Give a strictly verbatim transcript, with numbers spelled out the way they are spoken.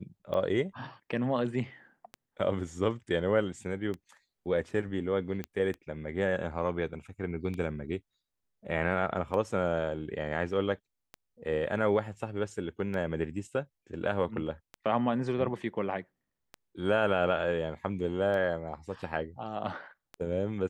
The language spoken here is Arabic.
اه ايه. كان مؤذي. اه بالظبط، يعني هو السيناريو. واتشيربي اللي هو الجون التالت لما جه، يا نهار ابيض، انا فاكر ان الجون ده لما جه، يعني انا انا خلاص، انا يعني عايز اقول لك، آه، انا وواحد صاحبي بس اللي كنا مدريديستا في القهوه مم. كلها. فهم نزلوا ضربوا فيه كل حاجة. لا لا لا، يعني الحمد لله ما حصلش حاجه. اه. تمام.